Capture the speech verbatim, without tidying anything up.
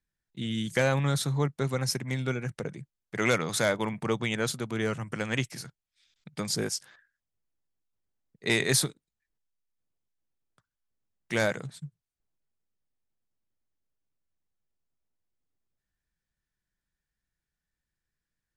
Y cada uno de esos golpes van a ser mil dólares para ti. Pero claro, o sea, con un puro puñetazo te podría romper la nariz quizás. Entonces, eh, eso, claro, sí,